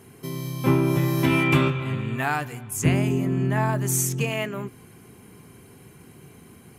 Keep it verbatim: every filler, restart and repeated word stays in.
Another day, another scandal.